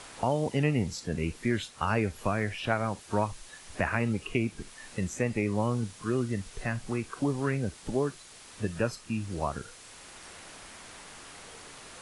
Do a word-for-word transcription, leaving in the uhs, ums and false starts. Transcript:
All in an instant, a fierce eye of fire shot out froth behind the cape and sent a long, brilliant pathway quivering athwart the dusky water.